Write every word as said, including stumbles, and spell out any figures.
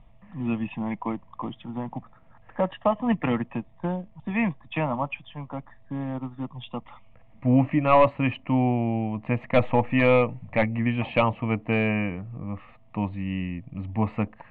зависи, нали, кой, кой ще вземе купата. Така че това са ни приоритетите. Ще видим в течение на матча, ще видим как се развият нещата. Полуфинала срещу ЦСКА София, как ги виждаш шансовете в този сблъсък?